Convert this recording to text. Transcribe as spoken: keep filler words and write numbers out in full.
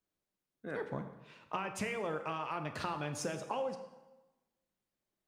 Yeah. Fair point. Uh, Taylor uh, on the comments says, always